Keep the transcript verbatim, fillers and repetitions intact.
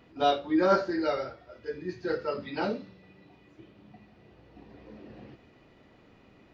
¿La cuidaste y la atendiste hasta el final?